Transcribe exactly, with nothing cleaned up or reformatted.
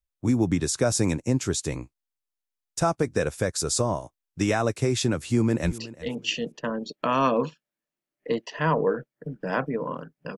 we will be discussing an interesting topic that affects us all, the allocation of human and human ancient times of a tower in Babylon. Now